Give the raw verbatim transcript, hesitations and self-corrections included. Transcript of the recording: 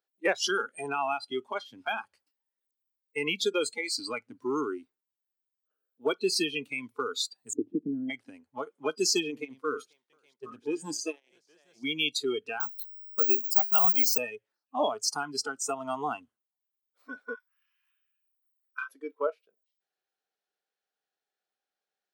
Yeah, sure. And I'll ask you a question back. In each of those cases, like the brewery, what decision came first? It's a chicken or egg thing. What what decision came first? Did the business say, we need to adapt? Or did the technology say, oh, it's time to start selling online? That's a good question.